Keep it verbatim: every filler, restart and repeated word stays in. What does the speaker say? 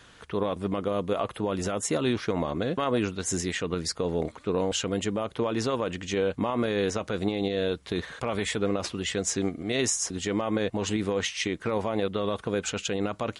która wymagałaby aktualizacji, ale już ją mamy. Mamy już decyzję środowiskową, którą jeszcze będziemy aktualizować, gdzie mamy zapewnienie tych prawie siedemnastu tysięcy miejsc, gdzie mamy możliwość kreowania dodatkowej przestrzeni na parkingi,